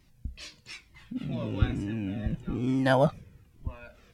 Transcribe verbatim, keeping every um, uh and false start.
What was it? Mm, no.